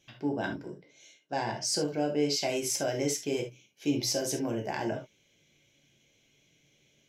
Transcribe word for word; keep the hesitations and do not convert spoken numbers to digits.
بوبم بود و سهراب شهید ثالث که فیلمساز مورد علاقه.